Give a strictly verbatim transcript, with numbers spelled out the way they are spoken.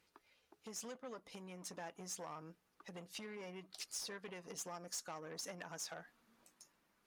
His liberal opinions about Islam have infuriated conservative Islamic scholars and Azhar.